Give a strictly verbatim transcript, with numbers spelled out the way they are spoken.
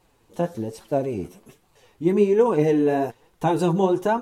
ta' tliet ftarijiet. Jimilu il-Times of Malta